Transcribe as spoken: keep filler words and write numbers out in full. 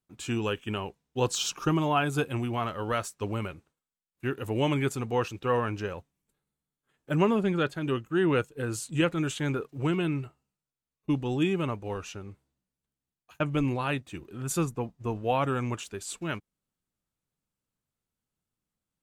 to like, you know, let's criminalize it and we want to arrest the women. If, you're, if a woman gets an abortion, throw her in jail. And one of the things I tend to agree with is you have to understand that women who believe in abortion have been lied to. This is the, the water in which they swim.